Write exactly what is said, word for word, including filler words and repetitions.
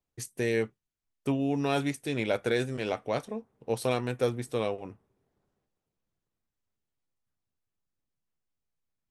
Este, ¿tú no has visto ni la tres ni la cuatro o solamente has visto la uno?